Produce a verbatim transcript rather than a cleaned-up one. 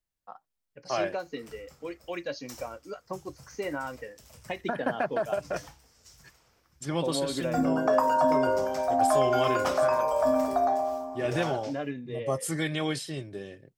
あやっぱ新幹線で降り、はい、降りた瞬間、うわ豚骨くせえなみたいな、帰ってきたな福岡みたいな。地元出身の方のやっぱそう思われるんですね。いやでもなるんで抜群に美味しいんで、